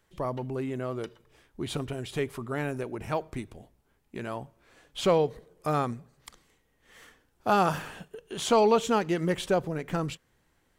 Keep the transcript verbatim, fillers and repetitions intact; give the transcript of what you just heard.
probably, you know, that we sometimes take for granted that would help people, you know. So, um, uh, so let's not get mixed up when it comes